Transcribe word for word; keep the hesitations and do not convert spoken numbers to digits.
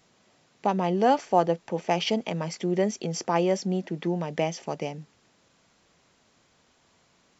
but my love for the profession and my students inspires me to do my best for them